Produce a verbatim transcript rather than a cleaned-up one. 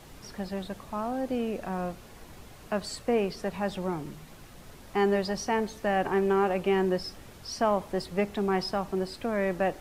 Because there's a quality of, of space that has room. And there's a sense that I'm not, again, this self, this victimized self in the story, but